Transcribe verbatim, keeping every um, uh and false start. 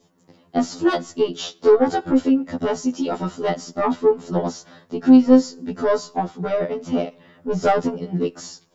As flats age, the waterproofing capacity of a flat's bathroom floors decreases because of wear and tear, resulting in leaks.